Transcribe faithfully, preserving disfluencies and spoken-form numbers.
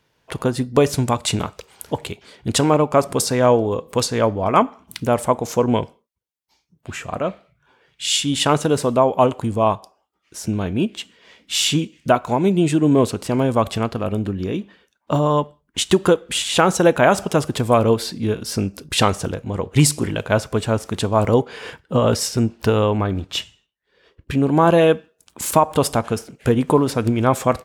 că zic, băi, sunt vaccinat. Ok, în cel mai rău caz pot să iau, pot să iau boala, dar fac o formă ușoară și șansele să o dau altcuiva sunt mai mici și dacă oamenii din jurul meu, soția mea e vaccinată la rândul ei, uh, știu că șansele ca ea să pățească ceva rău sunt șansele, mă rog, riscurile ca ea să pățească ceva rău uh, sunt uh, mai mici. Prin urmare, faptul ăsta că pericolul s-a diminuat foarte